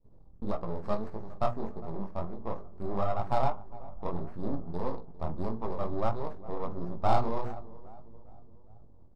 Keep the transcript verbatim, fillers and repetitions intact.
y a comenzar estos espacios que tenemos abiertos en Guadalajara con el fin de también poder ayudarlos, todos los participados,